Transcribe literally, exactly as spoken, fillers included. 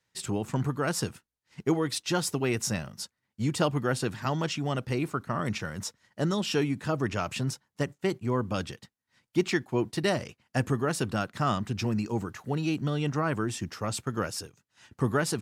tool from Progressive. It works just the way it sounds. You tell Progressive how much you want to pay for car insurance, and they'll show you coverage options that fit your budget. Get your quote today at Progressive dot com to join the over twenty-eight million drivers who trust Progressive. Progressive